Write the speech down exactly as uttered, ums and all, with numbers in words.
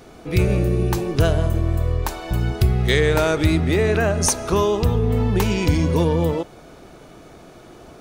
Vida, que la vivieras conmigo.